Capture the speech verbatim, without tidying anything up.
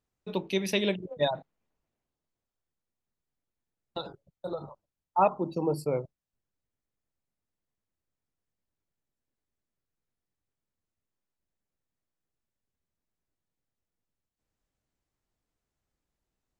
तुक्के भी सही लगते हैं यार। हाँ, चलो आप पूछो मुझसे।